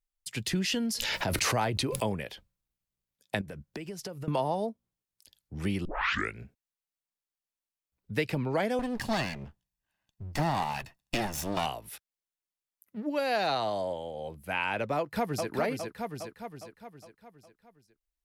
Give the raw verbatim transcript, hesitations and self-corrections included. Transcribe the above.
institutions have tried to own it. And the biggest of them all, religion. They come right out and claim, God is love. Well, that about covers it, right? It covers it, covers it, covers it, covers it, covers it, covers it.